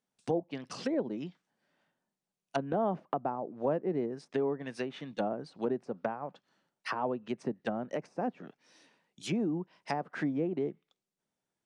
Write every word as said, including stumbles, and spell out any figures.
spoken clearly enough about what it is the organization does, what it's about, how it gets it done, et cetera. You have created